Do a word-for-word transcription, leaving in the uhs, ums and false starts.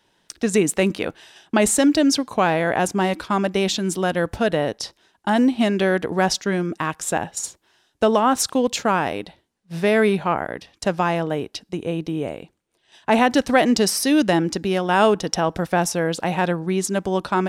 Disease, thank you. My symptoms require, as my accommodations letter put it, unhindered restroom access. The law school tried very hard to violate the A D A. I had to threaten to sue them to be allowed to tell professors I had a reasonable accommodation